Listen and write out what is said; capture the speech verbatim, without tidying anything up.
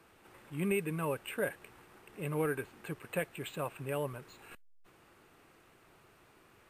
You need to know a trick in order to, to protect yourself from the elements.